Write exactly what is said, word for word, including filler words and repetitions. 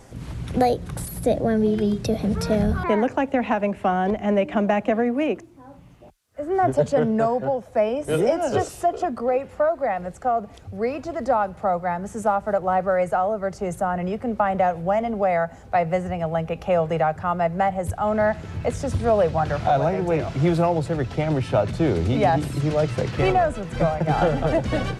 likes it when we read to him, too. They look like they're having fun, and they come back every week. Isn't that such a noble face? It it's is. just such a great program. It's called Read to the Dog program. This is offered at libraries all over Tucson, and you can find out when and where by visiting a link at K O L D dot com. I've met his owner. It's just really wonderful. I like the way he was in almost every camera shot, too. He, yes. he, he likes that camera. He knows what's going on.